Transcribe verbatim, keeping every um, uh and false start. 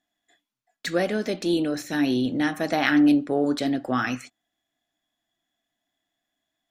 Dywedodd y dyn wrtha i na fyddai angen bod yn y gwaith.